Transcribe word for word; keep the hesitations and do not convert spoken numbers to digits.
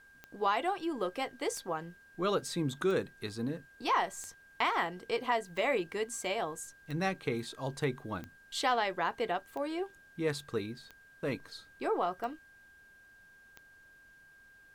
Why don't you look at this one? Well, it seems good, isn't it? Yes, and it has very good sales. In that case, I'll take one. Shall I wrap it up for you? Yes, please. Thanks. You're welcome.